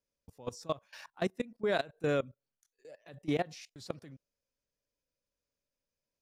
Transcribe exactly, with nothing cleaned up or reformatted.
forth. So I think we're at the at the edge to something